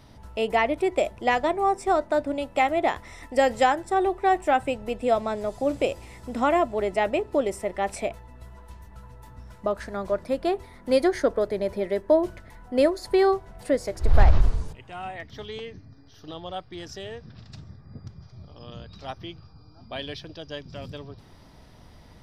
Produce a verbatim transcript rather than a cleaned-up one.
এই গাড়িটিতে লাগানো আছে অত্যাধুনিক ক্যামেরা, যা যান চালকরা ট্রাফিক বিধি অমান্য করবে ধরা পড়ে যাবে পুলিশের কাছে। বক্সনগর থেকে নিজস্ব প্রতিনিধির report, news view three sixty five. এটা অ্যাকচুয়ালি সোনামুড়া পিএসএ ট্রাফিক ভায়োলেশনটা তাদের